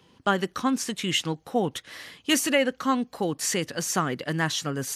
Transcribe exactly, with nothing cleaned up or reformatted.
by the Constitutional Court. Yesterday, the Con Court set aside a nationalist